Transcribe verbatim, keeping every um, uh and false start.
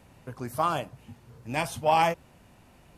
Perfectly fine. And that's why